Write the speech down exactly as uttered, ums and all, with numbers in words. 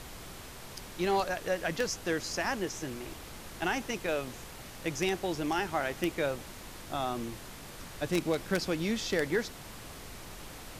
you know, I, I just, there's sadness in me. And I think of examples in my heart. I think of, um, I think what, Chris, what you shared, you're,